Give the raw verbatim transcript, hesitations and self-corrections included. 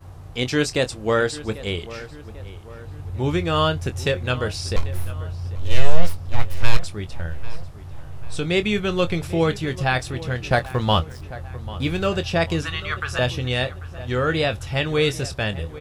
Interest gets worse with age. Moving on to tip number six. Use your tax returns. So maybe you've been looking forward to your tax return check for months. Even though the check isn't in your possession yet, you already have ten ways to spend it.